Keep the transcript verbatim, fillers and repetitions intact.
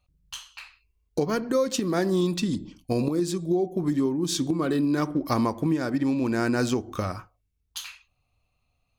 Obadde okimanyi nti omwezi gw'okubiri oluusi gumala ennaku amakumi abiri mu munaana zokka?